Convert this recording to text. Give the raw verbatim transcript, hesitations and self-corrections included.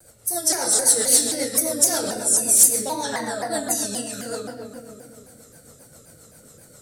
宗教哲学是对宗教体系包含的问题理论。